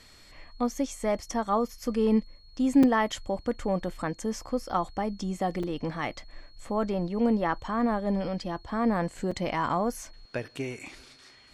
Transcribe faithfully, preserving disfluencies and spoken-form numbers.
Aus sich selbst herauszugehen, diesen Leitspruch betonte Franziskus auch bei dieser Gelegenheit. Vor den jungen Japanerinnen und Japanern führte er aus: Perché